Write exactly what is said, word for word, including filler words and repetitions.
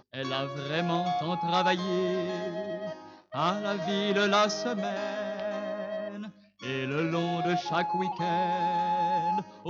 Elle a vraiment tant travaillé à la ville la semaine et le long de chaque week-end